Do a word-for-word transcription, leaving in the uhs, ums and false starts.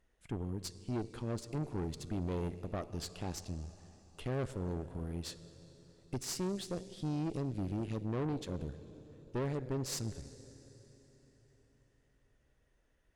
Afterwards, he had caused inquiries to be made about this Caston, careful inquiries. It seems that he and Vivi had known each other. There had been something.